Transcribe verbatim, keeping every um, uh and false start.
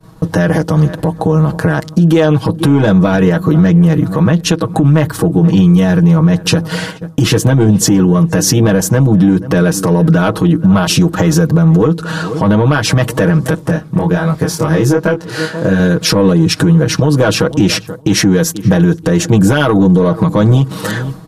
a terhet, amit pakolnak rá. Igen, ha tőlem várják, hogy megnyerjük a meccset, akkor meg fogom én nyerni a meccset. És ez nem öncélúan teszi, mert ezt nem úgy lőtte el ezt a labdát, hogy más jobb helyzetben volt, hanem a más megteremtette magának ezt a helyzetet, Sallai és Könyves mozgása, és, és ő ezt belőtte. És még záró gondolatnak annyi,